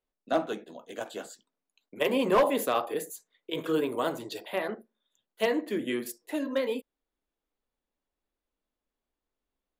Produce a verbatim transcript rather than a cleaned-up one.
なんといっても描きやすい。Many novice artists, including ones in Japan, tend to use too many